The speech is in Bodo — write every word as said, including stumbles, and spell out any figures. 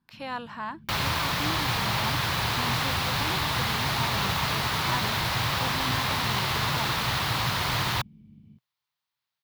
ख्यालहा बेसादनि रुजुनायाव मोनसे गोबां रोखोमनि आरो गहेना बाहायनायफोर दं।